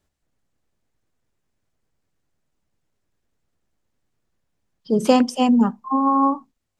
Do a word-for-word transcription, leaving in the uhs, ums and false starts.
Thì xem xem là có